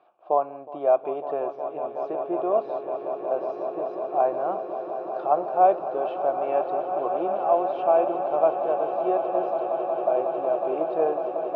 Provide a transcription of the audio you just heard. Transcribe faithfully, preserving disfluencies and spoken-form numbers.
von Diabetes insipidus. Das ist eine Krankheit, die durch vermehrte Urinausscheidung charakterisiert ist. Bei Diabetes